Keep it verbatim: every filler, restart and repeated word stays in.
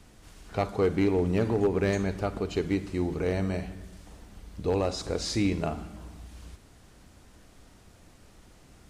Kako je bilo u njegovo vrijeme, tako će biti u vrijeme dolaska Sina